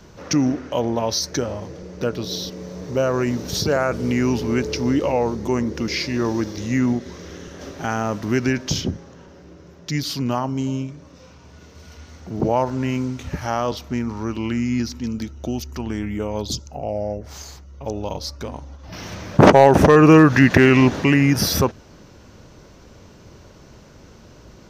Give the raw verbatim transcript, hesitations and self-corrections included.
to Alaska. That is very sad news which we are going to share with you, and with it the tsunami warning has been released in the coastal areas of Alaska. For further detail, please subscribe.